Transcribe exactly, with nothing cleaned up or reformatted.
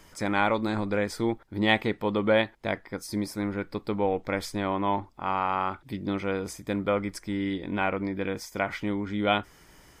národného dresu v nejakej podobe, tak si myslím, že toto bolo presne ono a vidno, že si ten belgický národný dres strašne užíva.